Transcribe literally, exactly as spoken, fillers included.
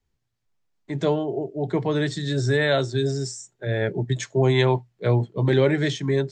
Então, o, o que eu poderia te dizer, às vezes, é, o Bitcoin é o, é o, é o melhor investimento